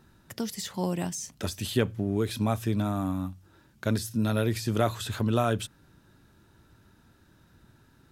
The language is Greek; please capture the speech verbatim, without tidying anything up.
Εκτός της χώρας. Τα στοιχεία που έχεις μάθει να κάνεις την αναρρίχηση βράχου σε χαμηλά ύψος.